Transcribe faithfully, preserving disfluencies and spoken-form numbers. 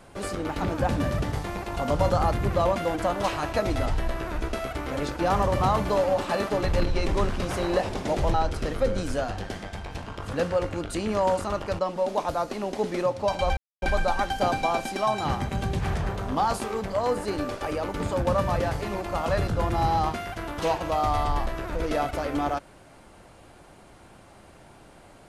مسلم محمد أحمد qodobada aad ku daawan doontaan waxa kamid ah Cristiano Ronaldo oo xalito la dhaliyay goolkiisa lix boqolaad xirfadiisa Philippe Coutinho sanadka dambe ugu xadaad inuu ku biiro kooxda kubadda cagta Barcelona Mesut Ozil ayaa lagu soo waramaya inuu ka haleeli doono kooxda ciyaarta Imaaraat